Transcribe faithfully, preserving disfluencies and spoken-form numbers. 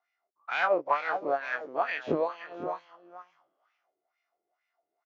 I have a butterfly wish.